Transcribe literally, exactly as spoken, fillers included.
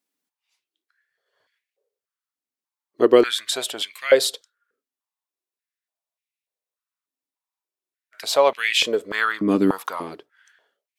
My brothers and sisters in Christ, the celebration of Mary, Mother of God,